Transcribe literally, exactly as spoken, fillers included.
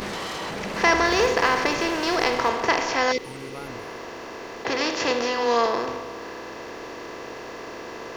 Families are facing new and complex challenges in a rapidly changing world.